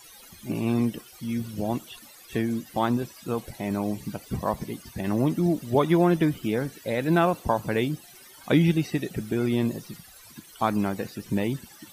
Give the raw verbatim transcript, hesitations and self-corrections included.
and you want to find this little panel, the properties panel. What you, what you want to do here is add another property. I usually set it to Boolean. It's just, I don't know, that's just me.